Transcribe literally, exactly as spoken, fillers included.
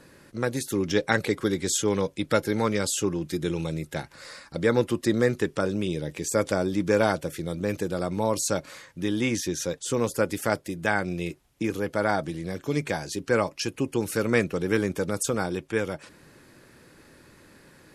ma distrugge anche quelli che sono i patrimoni assoluti dell'umanità. Abbiamo tutti in mente Palmira, che è stata liberata finalmente dalla morsa dell'ISIS. Sono stati fatti danni irreparabili in alcuni casi, però c'è tutto un fermento a livello internazionale per